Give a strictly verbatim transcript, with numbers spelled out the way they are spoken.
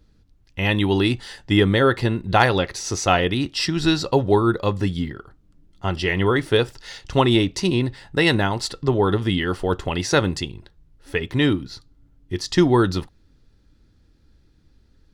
Annually, the American Dialect Society chooses a word of the year. On January fifth, twenty eighteen, they announced the word of the year for twenty seventeen, fake news. It's two words of